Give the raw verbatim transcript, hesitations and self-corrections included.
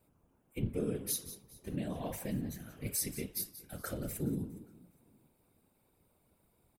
In birds, the male often exhibits a colorful